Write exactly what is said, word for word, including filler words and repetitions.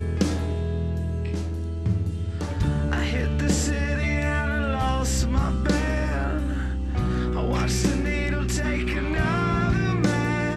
I hit the city and I lost my band. I watched the needle take another.